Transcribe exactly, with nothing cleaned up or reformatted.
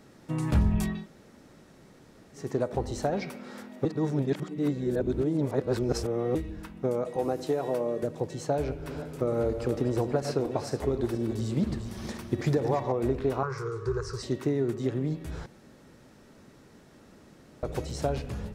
C'était l'apprentissage. En matière d'apprentissage qui ont été mises en place par cette loi de deux mille dix-huit, et puis d'avoir l'éclairage de la société d'Irui. L'apprentissage